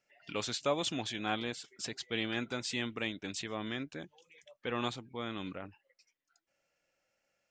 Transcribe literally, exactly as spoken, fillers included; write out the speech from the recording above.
Los estados emocionales se experimentan siempre intensivamente, pero no se pueden nombrar.